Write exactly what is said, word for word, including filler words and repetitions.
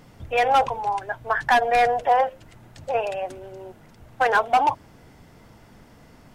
siendo como los más candentes, eh, bueno, vamos